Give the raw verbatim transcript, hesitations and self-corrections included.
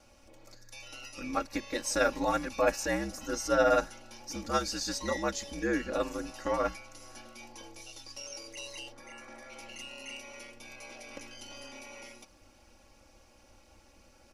When Mudkip gets uh, blinded by sand, there's uh, sometimes there's just not much you can do other than cry.